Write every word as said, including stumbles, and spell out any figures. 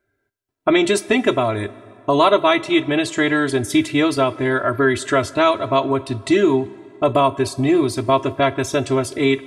I mean, just think about it. A lot of I T administrators and C T Os out there are very stressed out about what to do about this news, about the fact that CentOS eight